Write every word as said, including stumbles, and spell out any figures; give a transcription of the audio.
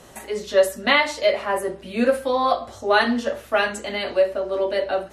It's just mesh. It has a beautiful plunge front in it with a little bit of